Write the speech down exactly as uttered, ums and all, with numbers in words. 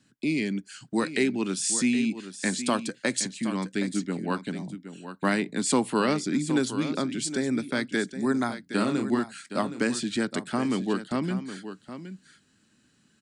in, we're in, able to we're see able to and start to execute start on to things execute we've been working on, on been working right? On. And so for right? us, even so as we us, understand the fact that we're not done and we're our best is yet to come and we're coming,